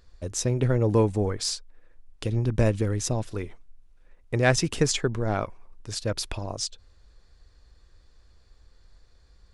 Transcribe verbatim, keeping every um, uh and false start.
Ed sang to her in a low voice, getting to bed very softly, and as he kissed her brow, the steps paused.